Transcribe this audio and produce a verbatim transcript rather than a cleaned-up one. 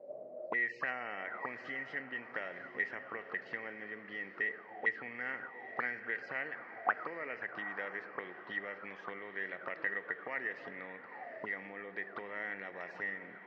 Esa conciencia ambiental, esa protección al medio ambiente es una transversal a todas las actividades productivas, no solo de la parte agropecuaria, sino, digámoslo, de toda la base